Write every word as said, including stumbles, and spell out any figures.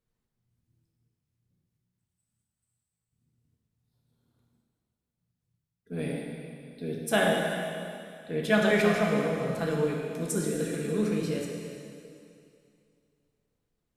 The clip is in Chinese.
对对，在对这样在日常生活中，可能他就会不自觉的去流露出一些